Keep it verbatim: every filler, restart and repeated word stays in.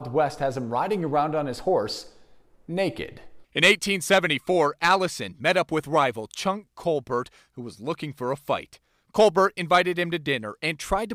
West has him riding around on his horse naked. In eighteen seventy-four, Allison met up with rival Chunk Colbert, who was looking for a fight. Colbert invited him to dinner and tried to